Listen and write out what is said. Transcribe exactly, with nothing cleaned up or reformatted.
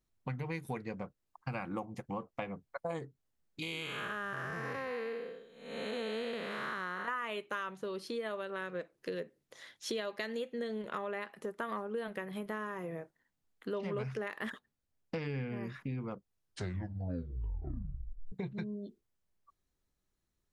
มันก็ไม่ควรจะแบบขนาดลงจากรถไปแบบเอ้ยเย่ได้ตามโซเชียลเวลาแบบเกิดเฉี่ยวกันนิดนึงเอาแล้วจะต้องเอาเรื่องกันให้ได้แบบลงใช่ไหมรถแล้วเออใช่ค่ะคือแบบใจลมลงอืม